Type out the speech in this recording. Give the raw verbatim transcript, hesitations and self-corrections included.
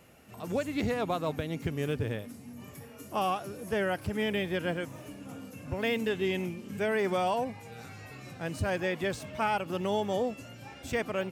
What did you hear about the Albanian community here? Uh, they're a community that have blended in very well, and so they're just part of the normal Shepparton